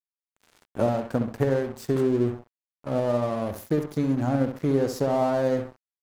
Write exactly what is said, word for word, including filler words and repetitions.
uh, compared to uh, fifteen hundred P S I